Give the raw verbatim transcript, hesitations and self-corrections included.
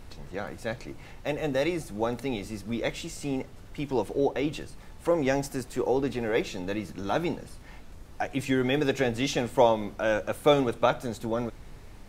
Yeah, exactly. And and that is one thing is is we actually seen people of all ages, from youngsters to older generation, that is loving this. Uh, if you remember the transition from a, a phone with buttons to one with